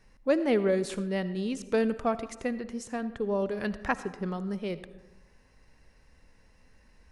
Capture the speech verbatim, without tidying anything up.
When they rose from their knees, Bonaparte extended his hand to Waldo and patted him on the head.